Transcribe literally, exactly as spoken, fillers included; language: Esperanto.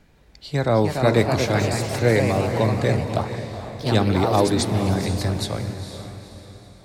Hieraŭ Fradeko ŝajnis tre malkontenta, kiam li aŭdis miajn intencojn.